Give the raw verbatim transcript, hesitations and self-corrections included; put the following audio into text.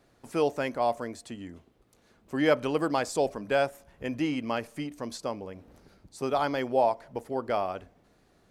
fulfill thank offerings to you. For you have delivered my soul from death, indeed my feet from stumbling, so that I may walk before God